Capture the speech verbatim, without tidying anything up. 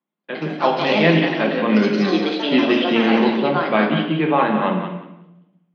Es ist auch mehr Ehrlichkeit vonnöten. Die Richtlienennutzer zwei wichtige Wahlen an.